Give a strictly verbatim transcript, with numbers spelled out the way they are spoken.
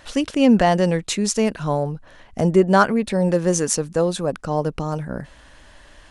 completely abandoned her Tuesday at home and did not return the visits of those who had called upon her.